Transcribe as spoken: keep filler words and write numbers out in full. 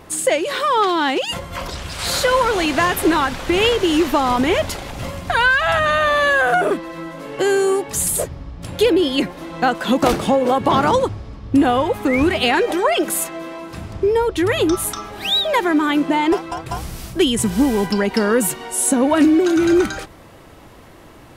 Say hi! Surely that's not baby vomit! Ah! Oops! Gimme! A Coca-Cola bottle! No food and drinks! No drinks? Never mind then. These rule breakers, so annoying!